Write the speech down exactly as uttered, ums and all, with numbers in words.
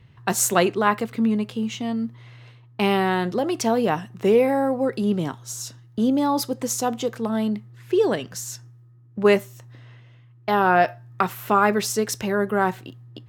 a slight lack of communication. And let me tell you, there were emails, emails with the subject line feelings, with uh, a five or six paragraph e-